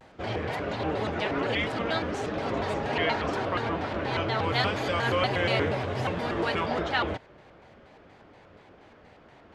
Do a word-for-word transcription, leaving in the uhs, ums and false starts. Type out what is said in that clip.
Mucha